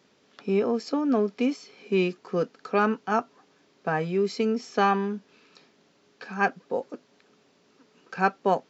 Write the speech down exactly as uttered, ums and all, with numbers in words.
he also noticed he could climb up by using some cardboard cardboard